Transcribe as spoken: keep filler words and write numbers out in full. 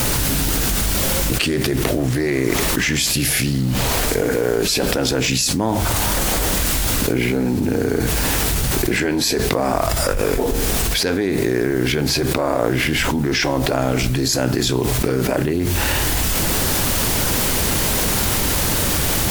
qui est éprouvé justifie euh, certains agissements, je ne, je ne sais pas, euh, vous savez, je ne sais pas jusqu'où le chantage des uns des autres peuvent aller.